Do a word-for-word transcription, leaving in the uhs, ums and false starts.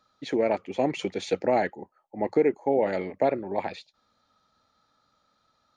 isuäratus ampsudesse praegu oma kõrghooajal Pärnu lahest.